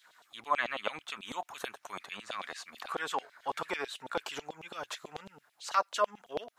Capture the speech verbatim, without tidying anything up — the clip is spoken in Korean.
이번에는 영 점 이오 퍼센트포인트 인상을 했습니다. 그래서 어떻게 됐습니까? 기준금리가 지금은 사 점 오?